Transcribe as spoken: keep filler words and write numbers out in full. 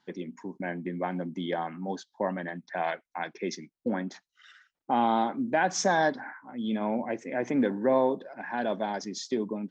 the improvement being one of the um, most prominent uh, uh, case in point. Uh, that said, you know, I think I think the road ahead of us is still going